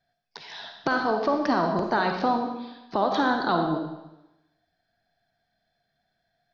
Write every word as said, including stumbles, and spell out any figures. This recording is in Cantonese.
八號風球好大風，火炭牛門